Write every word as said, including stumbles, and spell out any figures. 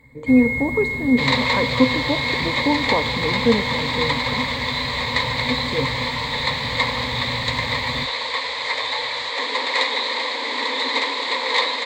미팅을 뽑을 수 있는, 아, 그것도 뽑, 못 뽑을 것 같은데, 인터넷에 안 되니까. 그치?